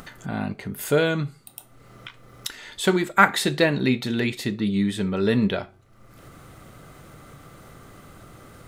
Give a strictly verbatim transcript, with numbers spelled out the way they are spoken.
and confirm. So we've accidentally deleted the user Melinda.